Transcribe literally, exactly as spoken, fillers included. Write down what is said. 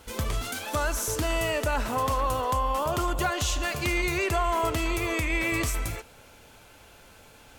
فصل بهار و جشن ایرانی است.